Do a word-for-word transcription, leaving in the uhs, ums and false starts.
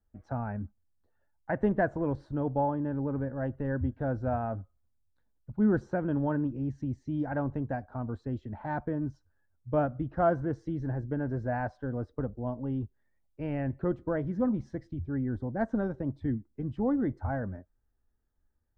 time. I think that's a little snowballing it a little bit right there, because uh, if we were seven and one in the A C C, I don't think that conversation happens. But because this season has been a disaster, let's put it bluntly, and Coach Brey, he's going to be sixty-three years old. That's another thing too. Enjoy retirement.